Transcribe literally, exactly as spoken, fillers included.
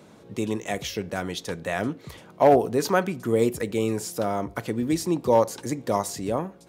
dealing extra damage to them. Oh, this might be great against um okay, we recently got, is it Garcia?